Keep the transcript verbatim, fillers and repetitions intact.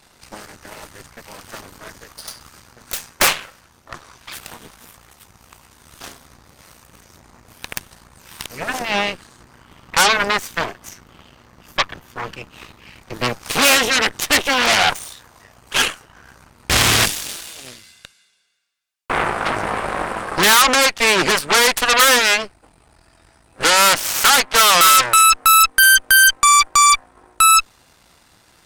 Alright. I want to miss Felix. Fucking flunky. It'd be a pleasure to kick your ass! Now making his way to the ring, the Psycho!